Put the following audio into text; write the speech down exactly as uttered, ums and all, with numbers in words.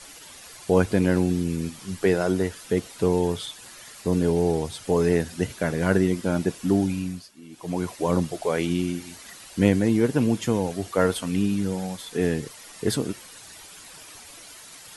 Podés tener un, un pedal de efectos donde vos podés descargar directamente plugins y como que jugar un poco ahí. Me, me divierte mucho buscar sonidos. eh, eso,